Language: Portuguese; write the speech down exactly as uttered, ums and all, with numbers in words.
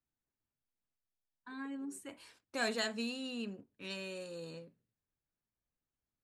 Ah, eu não sei. Então, eu já vi. é,